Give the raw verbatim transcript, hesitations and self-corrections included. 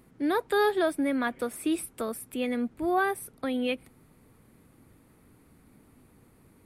No todos los nematocistos tienen púas o inyectan